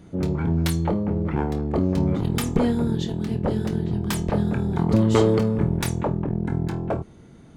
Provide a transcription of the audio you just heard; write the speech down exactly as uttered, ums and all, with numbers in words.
J'aimerais bien, j'aimerais bien, j'aimerais bien être un chien.